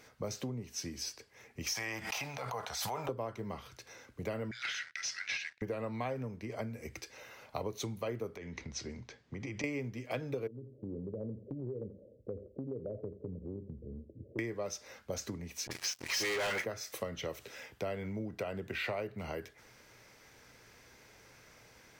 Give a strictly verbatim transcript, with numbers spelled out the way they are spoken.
was du nicht siehst. Ich sehe Kinder Gottes, wunderbar gemacht, mit einem mit einer Meinung, die aneckt, aber zum Weiterdenken zwingt, mit Ideen, die andere mitziehen, mit einem Zuhören, das stille Wasser zum Reden bringt. Ich sehe was, was du nicht siehst. Ich sehe deine Gastfreundschaft, deinen Mut, deine Bescheidenheit.